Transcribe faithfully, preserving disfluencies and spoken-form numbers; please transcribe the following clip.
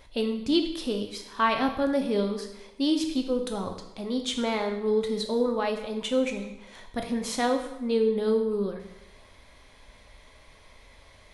In deep caves, high up on the hills, these people dwelt, and each man ruled his own wife and children, but himself knew no ruler.